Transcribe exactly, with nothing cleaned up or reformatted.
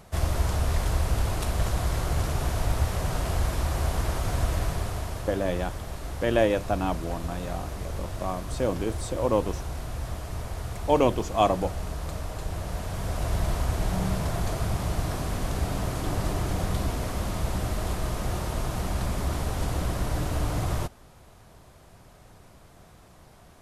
pelejä, pelejä tänä vuonna ja, ja tota, se on tietysti se odotus, odotusarvo.